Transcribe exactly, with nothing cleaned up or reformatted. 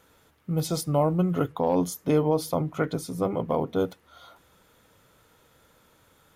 Missus Norman recalls there was some criticism about it.